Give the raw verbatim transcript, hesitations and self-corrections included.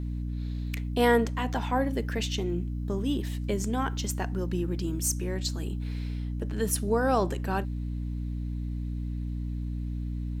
And at the heart of the Christian belief is not just that we'll be redeemed spiritually, but that this world that God